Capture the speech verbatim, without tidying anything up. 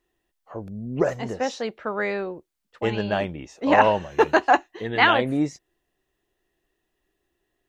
Horrendous. Especially Peru twenty in the nineties. Yeah. Oh my goodness. In the now nineties.